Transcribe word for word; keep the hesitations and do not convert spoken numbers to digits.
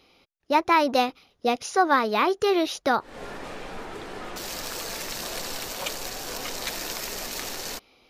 屋台で焼きそば焼いてる人。